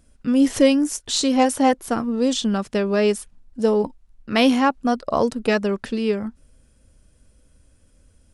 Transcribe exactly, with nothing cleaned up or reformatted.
Methinks she has had some vision of their ways, though mayhap not altogether clear.